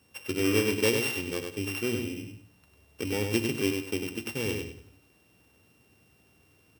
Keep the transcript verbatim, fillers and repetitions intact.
The greater the density of this dream, the more difficult things became.